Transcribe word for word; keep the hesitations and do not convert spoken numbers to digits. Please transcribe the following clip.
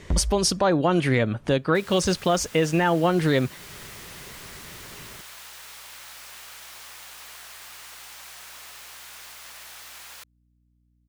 Sponsored by Wondrium. The Great Courses Plus is now Wondrium.